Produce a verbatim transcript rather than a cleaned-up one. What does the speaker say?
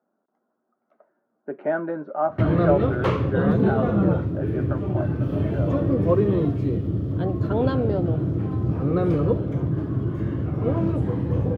The Camdens offer shelter during outages at different points of the show. 조금 거리는 있지. 아니 강남면허. 강남면허?